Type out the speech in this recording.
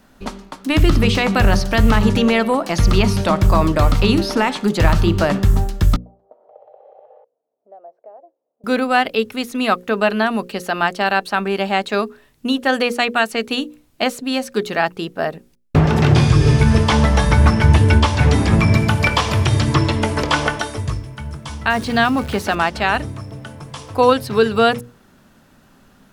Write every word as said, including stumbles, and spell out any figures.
વિવિધ વિષય પર રસપ્રદ માહિતી મેળવો SBS dot com dot AU slash Gujarati પર. નમસ્કાર. ગુરુવાર એકવીસમી ઓક્ટોબરના મુખ્ય સમાચાર આપ સાંભળી રહ્યા છો નીતલ દેસાઈ પાસેથી એસબીએસ ગુજરાતી પર. આજના મુખ્ય સમાચાર. કોલ્સ વુલવર્થ